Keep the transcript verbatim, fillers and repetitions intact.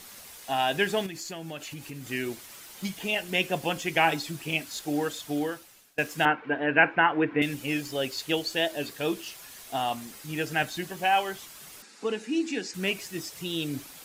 Uh, there's only so much he can do. He can't make a bunch of guys who can't score score. That's not that's not within his like skill set as a coach. Um, he doesn't have superpowers. But if he just makes this team